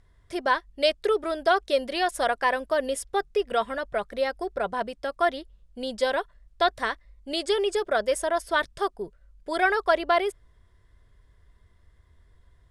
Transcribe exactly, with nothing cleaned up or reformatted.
ଥିବା ନେତୃବୃନ୍ଦ କେନ୍ଦ୍ରୀୟ ସରକାରଙ୍କ ନିଷ୍ପତ୍ତି ଗ୍ରହଣ ପ୍ରକ୍ରିୟାକୁ ପ୍ରଭାବିତ କରି ନିଜର ତଥା ନିଜ ନିଜ ପ୍ରଦେଶର ସ୍ୱାର୍ଥକୁ ପୂରଣ କରିବାରେ